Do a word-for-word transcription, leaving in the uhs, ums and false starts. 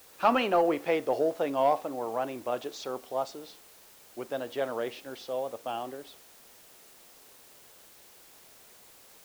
How many know we paid the whole thing off and we're running budget surpluses within a generation or so of the founders?